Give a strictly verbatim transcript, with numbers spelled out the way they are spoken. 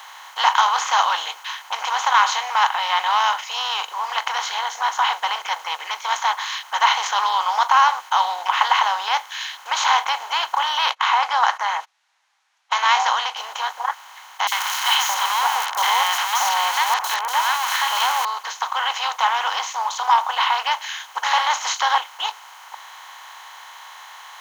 لأ بُصّي هاقول لِك، أنتِ مثلًا عشان ما يعني هو في جملة كده شهيرة اسمها صاحب بالين كداب، إن أنتِ مثلًا فتحتِ صالون ومطعم أو محل حلويات مش هتدّي كل حاجة وقتها. أنا عايزة أقول لِك إن أنتِ مثلًا آآ تفتحي الصالون آآ في مصر هنا تمام، وتخلّي وتستقري فيه وتعملوا اسم وسُمعة وكل حاجة، وتخلّي الناس تشتغل فيه